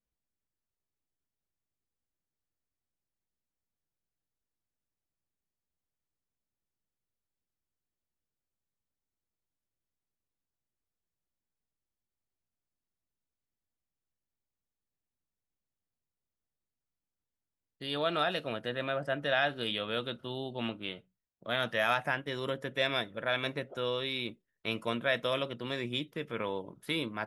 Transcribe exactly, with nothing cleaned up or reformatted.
Sí, bueno, dale, como este tema es bastante largo y yo veo que tú como que, bueno, te da bastante duro este tema. Yo realmente estoy en contra de todo lo que tú me dijiste, pero sí, más